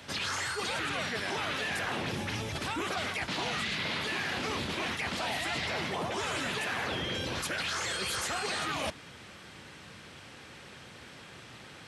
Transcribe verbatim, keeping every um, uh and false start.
It's time!